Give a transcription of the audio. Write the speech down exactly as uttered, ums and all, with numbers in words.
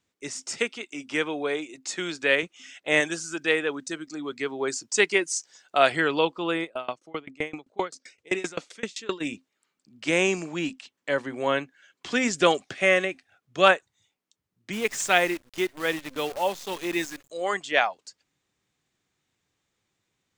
It's Ticket Giveaway Tuesday, and this is a day that we typically would give away some tickets uh, here locally uh, for the game. Of course, it is officially game week, everyone. Please don't panic, but be excited. Get ready to go. Also, it is an orange out.